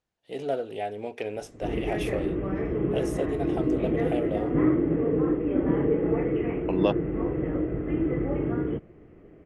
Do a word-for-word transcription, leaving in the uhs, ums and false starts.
إلا ال يعني ممكن الناس الدحيحة شوية، بس أدينا الحمد لله بنحاول أهو. والله.